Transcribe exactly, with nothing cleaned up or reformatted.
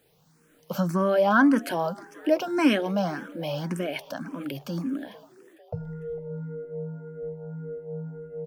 Och för varje andetag blev du mer och mer medveten om ditt inre.